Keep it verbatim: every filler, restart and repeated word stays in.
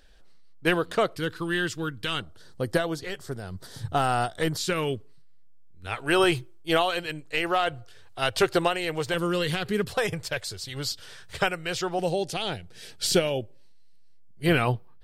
They were cooked. Their careers were done. Like, that was it for them. Uh, and so, not really. You know, and, and A-Rod uh, took the money and was never really happy to play in Texas. He was kind of miserable the whole time. So, you know,